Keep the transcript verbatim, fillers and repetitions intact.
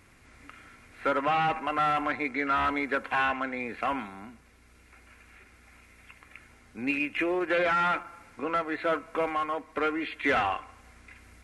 सर्वात्मना महि गिनामि यथा मनीषम नीचो जया गुण विसर्ग मनो प्रविष्ट्या